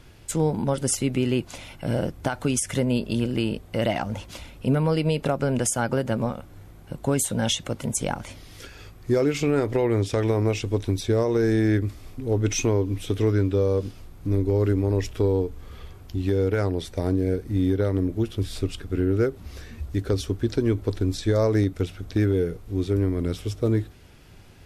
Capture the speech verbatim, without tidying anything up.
su možda svi bili e, tako iskreni ili realni. Imamo li mi problem da sagledamo koji su naši potencijali? Ja lično nemam problem da sagledam naše potencijale i obično se trudim da govorim ono što je realno stanje i realne mogućnosti srpske privrede i kad su u pitanju potencijali i perspektive u zemljama nesvrstanih,